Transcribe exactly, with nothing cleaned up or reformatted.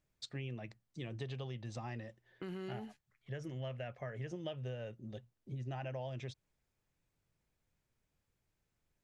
screen, like, you know, digitally design it. Mm-hmm. Uh, he doesn't love that part. He doesn't love the, the he's not at all interested